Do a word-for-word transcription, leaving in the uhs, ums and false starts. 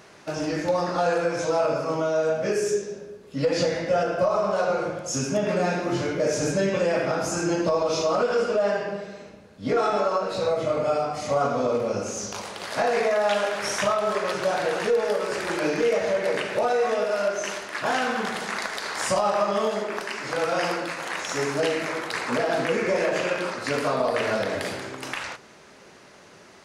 J'ai fait un soir dans la bus, il a chaque temps pas, aber es ist nicht mehr gut, es ist nicht mehr, haben sie nicht alle Schwarzes gelernt. Ja, dann schon schon da Schwarzes. Helga, Saul was da Joris, die Lehrer, Boyers, Ham, Saul, Javan, Sidney, la Brigade, je t'en parle.